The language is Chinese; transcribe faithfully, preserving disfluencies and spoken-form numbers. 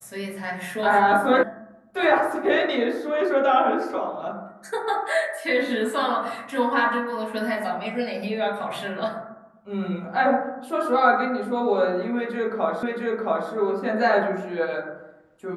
所以才说服啊，所以对啊，所以你说一说当然很爽了。确实算了，这种话真不能说太早，没准哪天又要考试了。嗯，哎，说实话，跟你说，我因为这个考试，因为这个考试，我现在就是就